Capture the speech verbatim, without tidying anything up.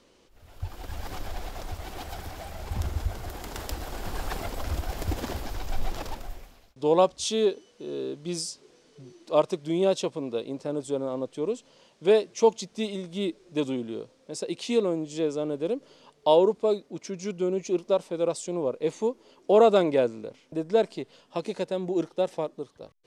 Dolapçı e, biz artık dünya çapında internet üzerinden anlatıyoruz ve çok ciddi ilgi de duyuluyor. Mesela iki yıl önce zannederim Avrupa Uçucu Dönücü Irklar Federasyonu var, E F U. Oradan geldiler. Dediler ki hakikaten bu ırklar farklı ırklar.